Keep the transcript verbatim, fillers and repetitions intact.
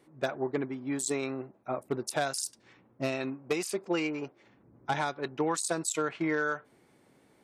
that we're going to be using uh, for the test. And basically, I have a door sensor here